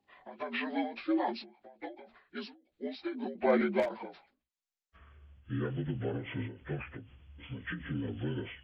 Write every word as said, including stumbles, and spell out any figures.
а также вывод финансовых потоков из узкой группы олигархов. Я буду бороться за то, чтобы значительно вырос